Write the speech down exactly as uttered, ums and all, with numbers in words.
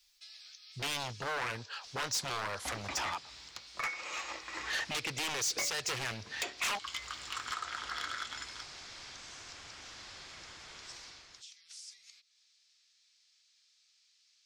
being born once more from the top. Nicodemus said to him, How